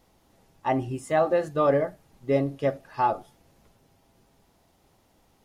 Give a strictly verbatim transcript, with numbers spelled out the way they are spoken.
And his eldest daughter then kept house.